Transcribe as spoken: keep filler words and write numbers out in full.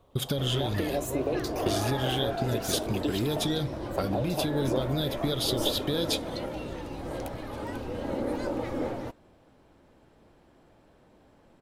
Вторжение. Сдержать натиск неприятеля, отбить его и погнать персов вспять.